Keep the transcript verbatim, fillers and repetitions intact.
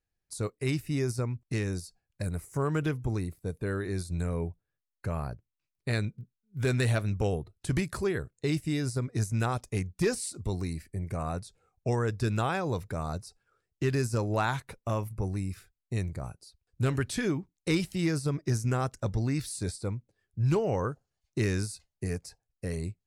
So atheism is an affirmative belief that there is no God. And then they have in bold, to be clear, atheism is not a disbelief in gods or a denial of gods. It is a lack of belief in gods. Number two, atheism is not a belief system, nor is it a